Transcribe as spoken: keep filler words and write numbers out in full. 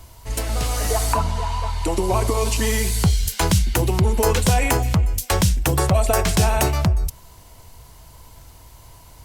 Don't the water grow the tree? Don't the moon pull the tide? Don't the stars light the sky?